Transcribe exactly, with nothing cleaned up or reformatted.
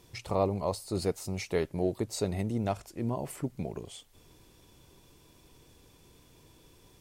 Strahlung auszusetzen, stellt Moritz sein Handy nachts immer auf Flugmodus.